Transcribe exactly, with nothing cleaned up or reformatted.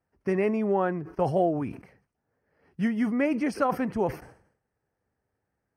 than anyone the whole week. You, you've made yourself into a